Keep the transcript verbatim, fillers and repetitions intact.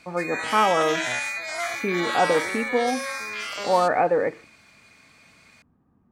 over your power to other people or other